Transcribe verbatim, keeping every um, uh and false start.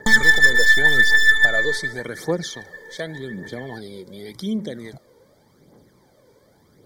Recomendaciones para dosis de refuerzo. Ya no llamamos ni, ni de quinta ni de